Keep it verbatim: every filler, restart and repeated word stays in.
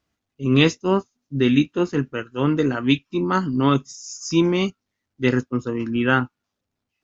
En estos delitos el perdón de la víctima no exime de responsabilidad.